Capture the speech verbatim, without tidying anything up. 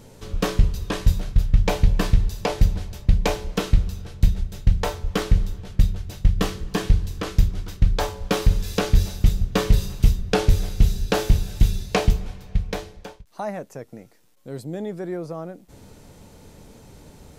Hi-hat technique. There's many videos on it.